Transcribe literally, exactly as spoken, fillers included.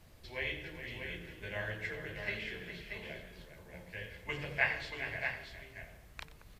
persuade the reader that our interpretation is correct, okay, with the facts we have.